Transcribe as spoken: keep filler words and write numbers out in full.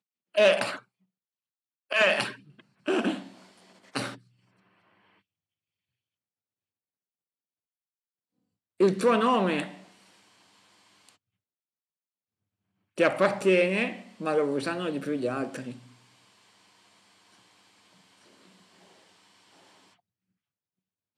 Eh, eh. Il tuo nome ti appartiene, ma lo usano di più gli altri.